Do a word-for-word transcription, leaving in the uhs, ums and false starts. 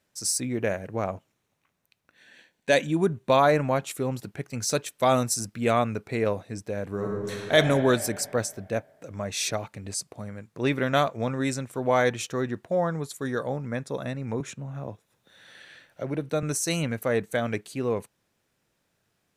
to sue your dad. Wow. That you would buy and watch films depicting such violence is beyond the pale, his dad wrote. I have no words to express the depth of my shock and disappointment. Believe it or not, one reason for why I destroyed your porn was for your own mental and emotional health. I would have done the same if I had found a kilo of